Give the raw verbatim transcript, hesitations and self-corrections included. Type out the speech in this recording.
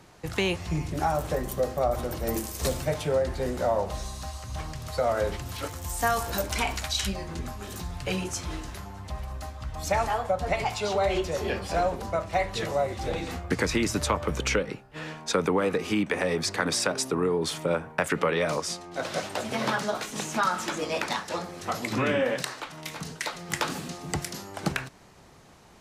Big. I think we're part of the perpetuating. Oh, sorry. Self-perpetuating. Self-perpetuating. Self-perpetuating. Because he's the top of the tree, so the way that he behaves kind of sets the rules for everybody else. Did it have lots of Smarties in it, that one? That was great.